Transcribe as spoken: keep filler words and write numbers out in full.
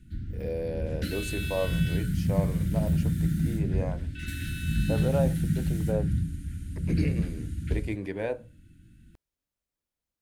آه لوسيفر، ريتشر، لا انا شفت كتير يعني. طب ايه رايك في بريكنج باد؟ بريكنج باد